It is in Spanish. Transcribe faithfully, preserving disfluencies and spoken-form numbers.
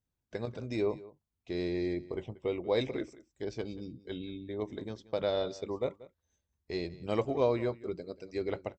tengo entendido que, por ejemplo, el Wild Rift, que es el, el League of Legends para el celular, eh, no lo he jugado yo, pero tengo entendido que las, par-